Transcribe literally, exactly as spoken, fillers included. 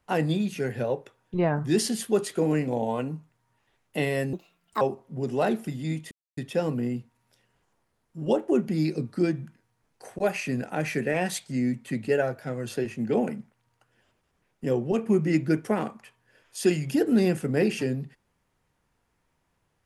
I need your help. Yeah. This is what's going on. And I would like for you to, to tell me what would be a good question I should ask you to get our conversation going. You know, what would be a good prompt? So you give them the information,